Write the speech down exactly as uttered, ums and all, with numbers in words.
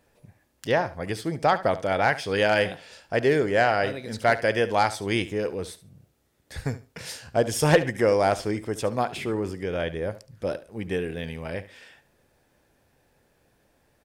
Yeah, I guess we can talk about that. Actually, I yeah. I do. Yeah, I, I in fact, I did last week. It was I decided to go last week, which I'm not sure was a good idea, but we did it anyway.